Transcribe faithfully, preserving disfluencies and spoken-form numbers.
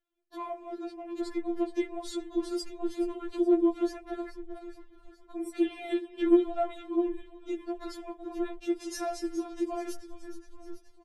Somos los niños que compartimos, son cosas que emocionalmente son otros enteros. Confíen, yo lo amigo, y no más por correr que quizás es lo último.